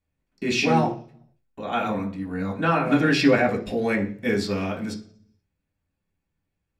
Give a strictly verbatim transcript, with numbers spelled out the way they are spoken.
issue. Well, well I don't want to derail. No, no, no. Another issue I have with polling is, uh, and this